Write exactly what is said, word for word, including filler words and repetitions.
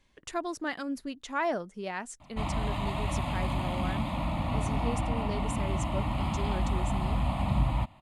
"What troubles my own sweet child?" he asked, in a tone of mingled surprise and alarm, as he hastily laid aside his book and drew her to his knee.